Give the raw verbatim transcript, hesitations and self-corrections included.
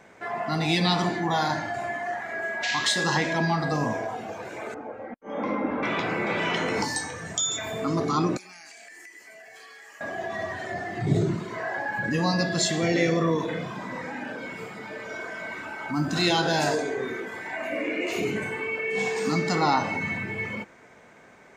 ನನಗೇನಾದರೂ ಕೂಡ ಪಕ್ಷದ ಹೈಕಮಾಂಡ್ದವರು ನಮ್ಮ ತಾಲೂಕಿನ ದಿವಂಗತ ಶಿವಳ್ಳಿಯವರು ಮಂತ್ರಿಯಾದ ನಂತರ